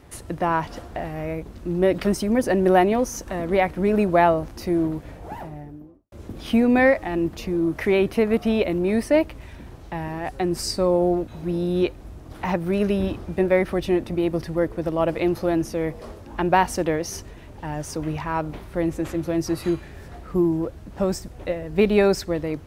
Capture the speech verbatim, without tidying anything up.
That uh, consumers and millennials uh, react really well to um, humor and to creativity and music, uh, and so we have really been very fortunate to be able to work with a lot of influencer ambassadors. Uh, so we have, for instance, influencers who who post uh, videos where they